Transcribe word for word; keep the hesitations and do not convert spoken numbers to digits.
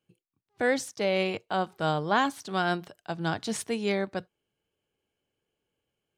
first day of the last month of not just the year, but